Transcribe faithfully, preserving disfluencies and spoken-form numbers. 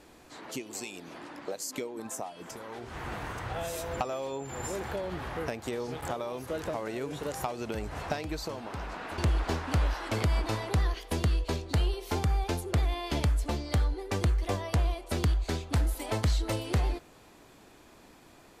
cuisine. Let's go inside. Hello. Welcome. Thank you. Hello. Welcome. How are you? How's it doing? Thank you so much.